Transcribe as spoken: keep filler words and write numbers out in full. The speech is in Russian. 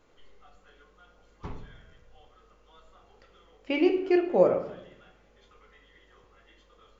филипп киркоров